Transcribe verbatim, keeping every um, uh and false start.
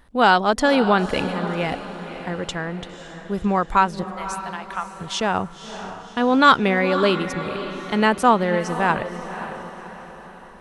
Well, I'll tell you one thing, Henriette, I returned, with more positiveness than I commonly show. I will not marry a lady's maid, and that's all there is about it.